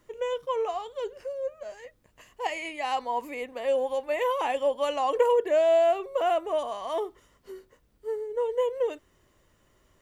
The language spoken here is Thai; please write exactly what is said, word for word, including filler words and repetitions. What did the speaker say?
แม่เขาร้องกลางคืนเลยให้ยามอร์ฟีนไปเขาก็ไม่หายเขาก็ร้องเท่าเดิมมาหมอตอนนั้นหนู